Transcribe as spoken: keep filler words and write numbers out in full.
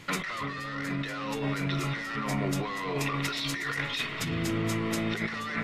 Uncover and delve into the paranormal world of the spirit. The current